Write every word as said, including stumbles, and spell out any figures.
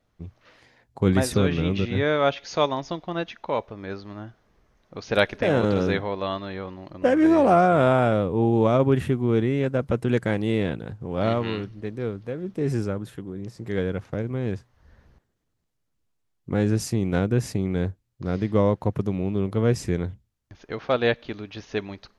Mas hoje em colecionando, né? dia eu acho que só lançam quando é de Copa mesmo, né? Ou será que tem outros aí É, rolando e eu não, eu não deve vejo assim? rolar ah, o álbum de figurinha da Patrulha Canina, o álbum, Uhum. entendeu? Deve ter esses álbuns de figurinha assim que a galera faz, mas, mas assim, nada assim, né? Nada igual a Copa do Mundo nunca vai ser, né? Eu falei aquilo de ser muito